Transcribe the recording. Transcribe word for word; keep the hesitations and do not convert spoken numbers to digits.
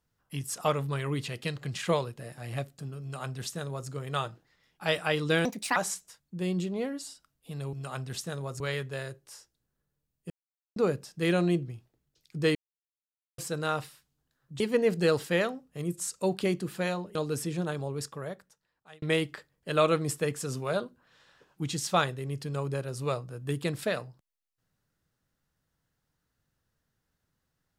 It's out of my reach. I can't control it. I, I have to n- understand what's going on. I, I learned to trust the engineers, you know, understand what's the way that do it. They don't need me. They enough. Even if they'll fail, and it's okay to fail in all decision, I'm always correct. I make a lot of mistakes as well, which is fine. They need to know that as well, that they can fail.